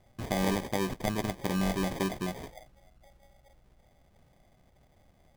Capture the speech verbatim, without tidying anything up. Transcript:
Isabel está buscando reformar las islas.